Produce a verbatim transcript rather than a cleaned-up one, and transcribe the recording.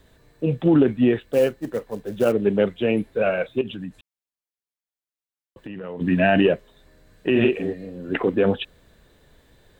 un pool di esperti per fronteggiare l'emergenza sia giudiziaria ordinaria e eh, ricordiamoci